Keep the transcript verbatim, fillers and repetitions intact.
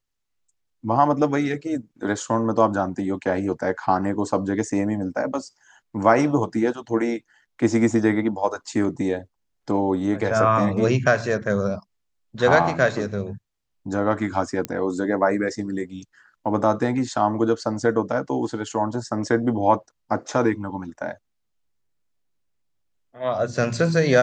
वहां मतलब वही है कि रेस्टोरेंट में तो आप जानते ही हो क्या ही होता है, खाने को सब जगह सेम ही मिलता है, बस वाइब होती है जो थोड़ी किसी किसी जगह की बहुत अच्छी होती है। तो ये कह अच्छा सकते हाँ, हैं कि वही खासियत है वो, जगह की हाँ, तो खासियत है वो। जगह की खासियत है, उस जगह वाइब ऐसी मिलेगी। और बताते हैं कि शाम को जब सनसेट होता है तो उस रेस्टोरेंट से सनसेट भी बहुत अच्छा देखने को मिलता है। हाँ सनसेट से याद